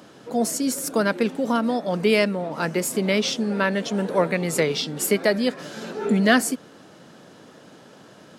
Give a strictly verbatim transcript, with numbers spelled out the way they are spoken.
consiste ce qu'on appelle couramment en D M O, un Destination Management Organization, c'est-à-dire une institution